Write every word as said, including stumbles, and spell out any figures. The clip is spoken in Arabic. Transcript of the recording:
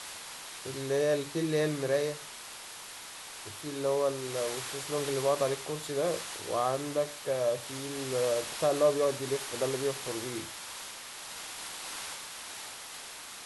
اللي هي في اللي هي المراية، وفي اللي هو الشезлونج اللي بيقعد عليه الكرسي ده، وعندك في البتاع اللي هو بيقعد يلف ده اللي بيحفر بيه.